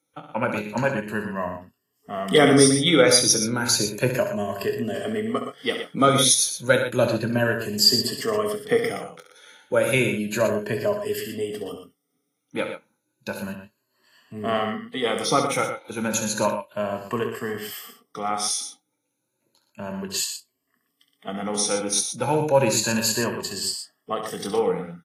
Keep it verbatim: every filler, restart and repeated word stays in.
I might be I might be proven wrong. Um, yeah, I mean, the U S is a massive pickup market, isn't it? I mean, mo- yeah, most red-blooded Americans seem to drive a pickup, where here you drive a pickup if you need one. Yeah, definitely. Mm. Um, yeah, the Cybertruck, as we mentioned, has got uh, bulletproof glass, um, which, and then also this, the whole body is stainless steel, which is like the DeLorean.